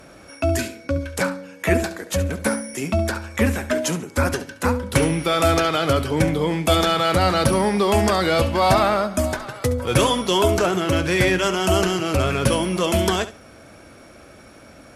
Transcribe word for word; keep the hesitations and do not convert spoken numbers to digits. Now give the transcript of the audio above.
Dhum dhum da na na na na dhum dhum agappa dhum dhum da na na de na na na na na dhum dhum